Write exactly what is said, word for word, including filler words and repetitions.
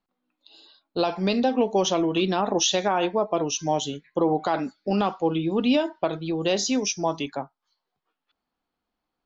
L'augment de glucosa a l'orina arrossega aigua per osmosi, provocant una poliúria per diüresi osmòtica.